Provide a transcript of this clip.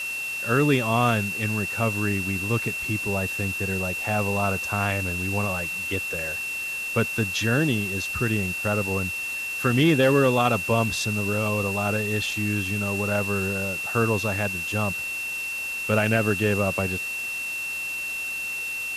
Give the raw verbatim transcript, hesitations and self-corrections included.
early on in recovery, we look at people, I think, that are like have a lot of time and we want to like get there. But the journey is pretty incredible. And for me, there were a lot of bumps in the road, a lot of issues, you know, whatever, uh, hurdles I had to jump. But I never gave up. I just